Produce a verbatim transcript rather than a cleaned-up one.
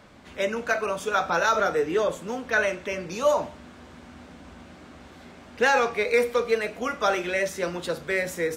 Él nunca conoció la palabra de Dios, nunca la entendió. Claro que esto tiene culpa a la iglesia muchas veces,